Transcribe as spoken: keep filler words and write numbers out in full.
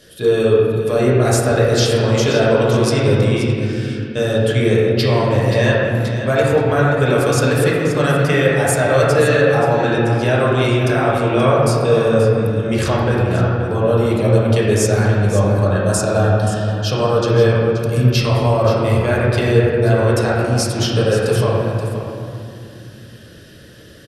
و یه بستر اجتماعیش در واقع توضیح دادید توی جامعه، ولی خب من بلافاصله فکر می‌کنم که اثرات عوامل دیگر رو روی این تحولات میخوام بدونم به عنوان یک آدمی که به ذهن نگاه می‌کنه. مثلا شما راجع به این چهار محور که در واقع تبعیض توش داره اتفاق